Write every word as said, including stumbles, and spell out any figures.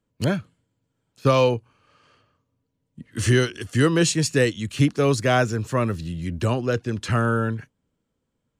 Yeah. So if you're if you're Michigan State, you keep those guys in front of you. You don't let them turn